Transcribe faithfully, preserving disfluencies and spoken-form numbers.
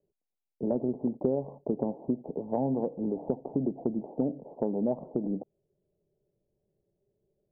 L'agriculteur peut ensuite vendre le surplus de production sur le marché libre.